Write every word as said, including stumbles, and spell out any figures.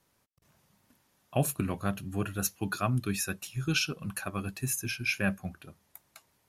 Aufgelockert wurde das Programm durch satirische und kabarettistische Schwerpunkte.